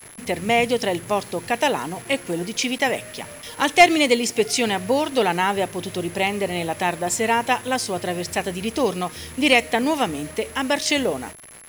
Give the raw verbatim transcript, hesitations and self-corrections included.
intermedio tra il porto catalano e quello di Civitavecchia. Al termine dell'ispezione a bordo, la nave ha potuto riprendere nella tarda serata la sua traversata di ritorno, diretta nuovamente a Barcellona.